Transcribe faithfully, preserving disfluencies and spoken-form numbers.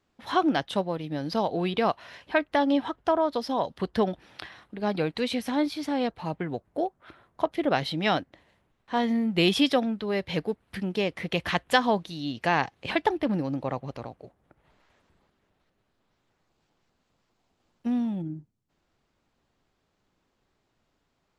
확 낮춰버리면서 오히려 혈당이 확 떨어져서 보통 우리가 한 열두 시에서 한 시 사이에 밥을 먹고 커피를 마시면 한 네 시 정도에 배고픈 게 그게 가짜 허기가 혈당 때문에 오는 거라고 하더라고. 음,